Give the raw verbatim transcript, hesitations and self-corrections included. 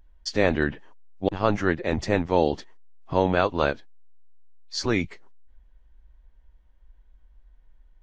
Standard, one hundred ten volt, home outlet. Sleek.